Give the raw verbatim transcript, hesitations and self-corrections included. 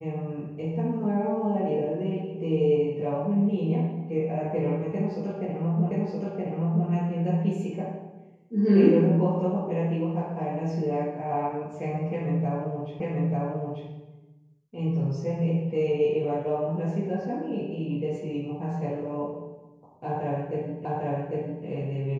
em, esta nueva modalidad de, de trabajo en línea, que anteriormente nosotros teníamos una tienda física, Ujú. pero los costos operativos acá en la ciudad han- se han incrementado mucho. Entonces, este, evaluamos la situación y, y decidimos hacerlo a través del, a través del, eh, de